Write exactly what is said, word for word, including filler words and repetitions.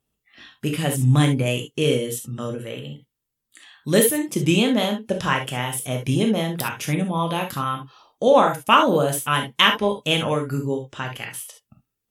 because Monday is motivating. Listen to B M M, the podcast, at b m m dot trina mall dot com or follow us on Apple and or Google Podcasts.